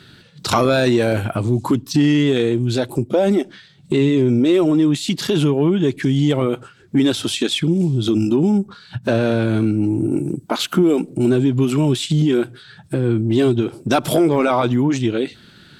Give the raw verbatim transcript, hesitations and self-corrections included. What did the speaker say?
travaille à, à vos côtés et vous accompagne. Et, mais on est aussi très heureux d'accueillir une association, Zone Dawn, euh, parce que on avait besoin aussi euh, bien de d'apprendre la radio, je dirais.